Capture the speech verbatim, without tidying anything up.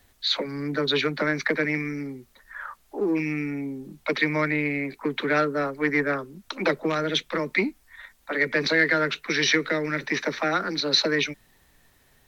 som dels ajuntaments que tenim un patrimoni cultural, de, vull dir, de, de quadres propi, perquè pensa que cada exposició que un artista fa ens cedeix un